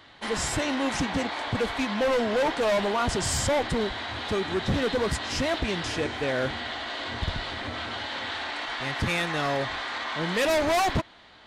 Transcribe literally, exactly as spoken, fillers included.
The same move she did to defeat Moto Loco on the last assault to, to retain her doubles championship there. And Tan, though, her middle rope.